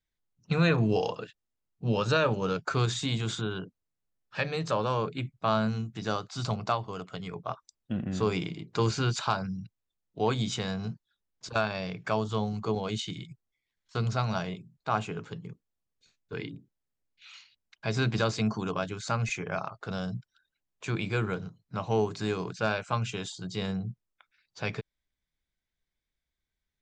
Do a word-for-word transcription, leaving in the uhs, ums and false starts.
因为我我在我的科系就是还没找到一般比较志同道合的朋友吧，嗯嗯所以都是参我以前在高中跟我一起升上来大学的朋友，所以还是比较辛苦的吧。就上学啊，可能就一个人，然后只有在放学时间。